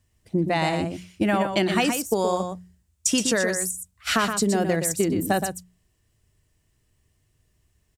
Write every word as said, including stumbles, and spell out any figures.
convey. You know, you know in, in high, high school, teachers have to know, know their students. students. That's